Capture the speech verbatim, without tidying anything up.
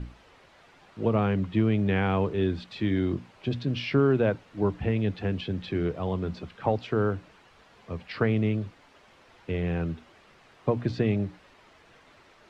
what I'm doing now is to just ensure that we're paying attention to elements of culture, of training, and focusing